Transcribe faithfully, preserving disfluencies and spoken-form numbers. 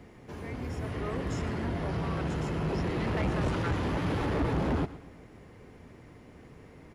Venice approach. Yun po mga kapsas. Yun tayo sasakay.